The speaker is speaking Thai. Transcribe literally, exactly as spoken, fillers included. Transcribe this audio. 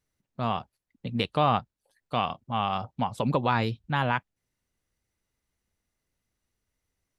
ก็เด็กๆก็ก็เหมาะสมกับวัยน่ารัก